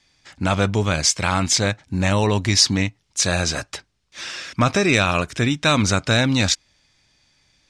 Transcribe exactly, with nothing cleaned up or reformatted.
na webové stránce neologismy tečka cé zet. Materiál, který tam za téměř